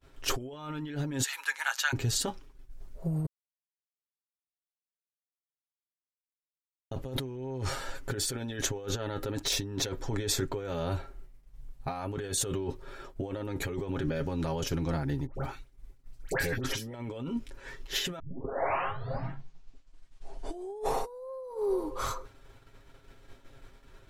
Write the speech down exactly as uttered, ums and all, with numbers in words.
좋아하는 일 하면서 힘든 게 낫지 않겠어? 오. 아빠도 글 쓰는 일 좋아하지 않았다면 진작 포기했을 거야. 아무리 애써도 원하는 결과물이 매번 나와주는 건 아니니까. 그래도 중요한 건 희망. 오.